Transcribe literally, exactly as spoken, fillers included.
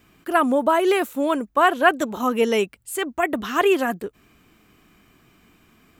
ओकरा मोबाइले फोन पर रद्द भऽ गेलैक से बड्ड भारी रद्द।